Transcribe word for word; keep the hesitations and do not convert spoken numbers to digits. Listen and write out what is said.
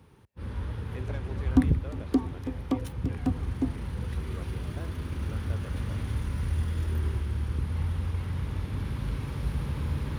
Entra en funcionamiento la sistematización de la seguridad ambiental y plantas de recarga.